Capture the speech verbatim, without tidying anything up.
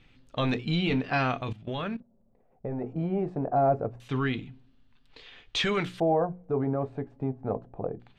on the E and A of one, and the E's and A's of three. Two and four, there'll be no sixteenth notes played.